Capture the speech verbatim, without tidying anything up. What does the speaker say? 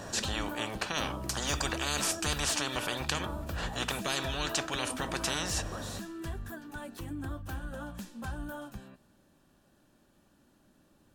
skill income. You could add steady stream of income. You can buy multiple of properties.